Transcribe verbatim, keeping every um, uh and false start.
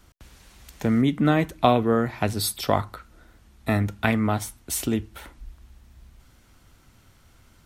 The midnight hour has struck, and I must sleep.